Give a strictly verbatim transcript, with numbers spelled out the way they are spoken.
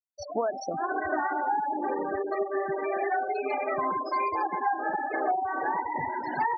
Esfuerzo.